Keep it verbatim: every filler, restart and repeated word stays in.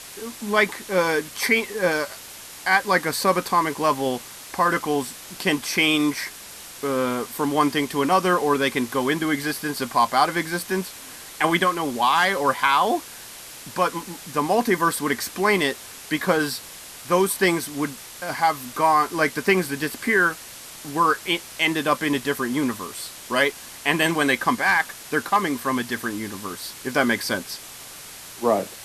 like uh, cha uh, at like a subatomic level, particles can change uh, from one thing to another, or they can go into existence and pop out of existence, and we don't know why or how, but the multiverse would explain it, because those things would have gone, like the things that disappear were it ended up in a different universe, right? And then when they come back, they're coming from a different universe, if that makes sense. Right.